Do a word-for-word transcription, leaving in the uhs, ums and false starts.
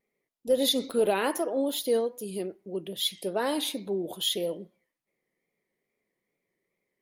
Der is in kurator oansteld dy't him oer de sitewaasje bûge sil.